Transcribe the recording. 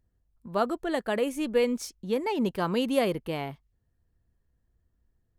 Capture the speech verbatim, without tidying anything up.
வகுப்புல கடைசி பெஞ்ச் என்ன இன்னிக்கு அமைதியா இருக்கே?